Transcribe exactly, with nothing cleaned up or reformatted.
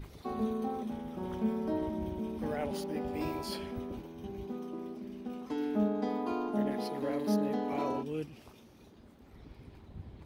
The rattlesnake beans. Right next to the rattlesnake pile of wood.